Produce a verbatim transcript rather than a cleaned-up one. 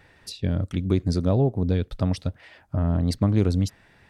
кликбейтный заголовок выдает, потому что не смогли разместить